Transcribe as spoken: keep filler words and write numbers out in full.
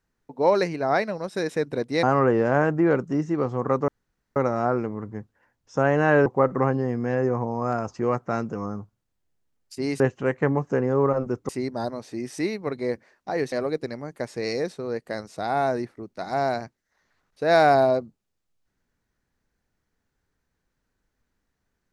goles y la vaina, uno se, se entretiene. Mano, la idea es divertirse y pasar un rato agradable, porque esa vaina de los cuatro años y medio, joda, ha sido bastante, mano. Sí, El estrés que hemos tenido durante estos... sí, mano, sí, sí, porque, ay, o sea, lo que tenemos es que hacer eso, descansar, disfrutar. O sea,